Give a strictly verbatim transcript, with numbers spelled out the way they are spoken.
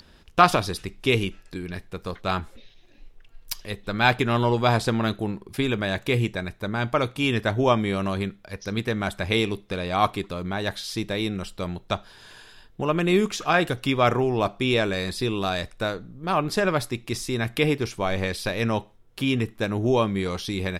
tasaisesti kehittyyn, että tota, että mäkin on ollut vähän semmoinen, kun filmejä kehitän, että mä en paljon kiinnitä huomioon noihin, että miten mä sitä heiluttelen ja agitoin, mä en jaksa siitä innostua, mutta mulla meni yksi aika kiva rulla pieleen sillä lailla, että mä oon selvästikin siinä kehitysvaiheessa en ole kiinnittänyt huomioon siihen,